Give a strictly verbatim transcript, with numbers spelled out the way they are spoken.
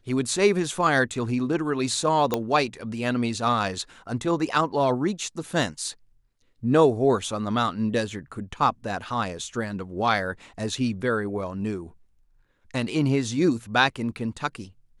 He would save his fire till he literally saw the white of the enemy's eyes, until the outlaw reached the fence. No horse on the mountain desert could top that high a strand of wire, as he very well knew. And in his youth, back in Kentucky,